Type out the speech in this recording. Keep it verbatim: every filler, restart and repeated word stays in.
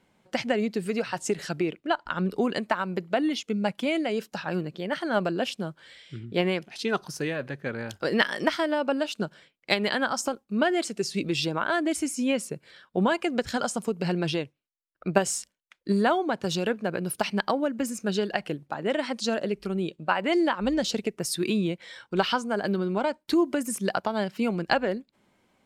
تحضر يوتيوب فيديو حتصير خبير. لا، عم نقول انت عم بتبلش بمكان ليفتح عيونك. يعني نحن بلشنا، يعني حكينا قصيات ذكر يا نحن بلشنا. يعني انا اصلا ما دارسه تسويق بالجامعه، انا دارسه سياسه وما كنت بتخيل اصلا فوت بهالمجال. بس لو ما تجربنا بانه فتحنا اول بزنس مجال اكل، بعدين رحت تجاره الكترونيه، بعدين عملنا شركه تسويقيه، ولاحظنا لانه من وراء تو بزنس اللي قطعنا فيهم من قبل